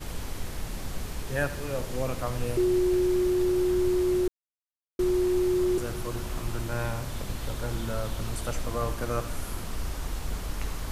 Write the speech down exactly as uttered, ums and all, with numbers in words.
يا اخويا اخبارك عامل ايه؟ زي الفل الحمد لله. شغال في المستشفى بقى وكده.